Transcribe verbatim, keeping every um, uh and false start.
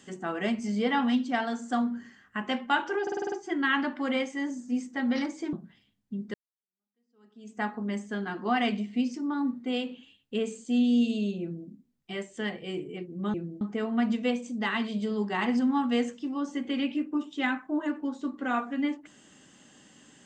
restaurantes, geralmente elas são até patrocinadas por esses estabelecimentos. Então, a pessoa que está começando agora, é difícil manter esse, essa, manter uma diversidade de lugares, uma vez que você teria que custear com recurso próprio nesse